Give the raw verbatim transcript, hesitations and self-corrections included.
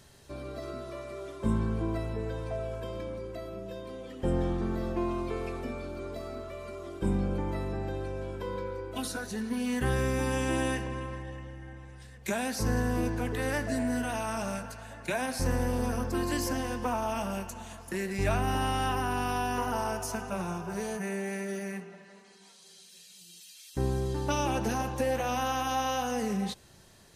सजनी रे कैसे कटे दिन रात, कैसे हो तुझसे बात, तेरी याद सतावे रे। आधा तेरा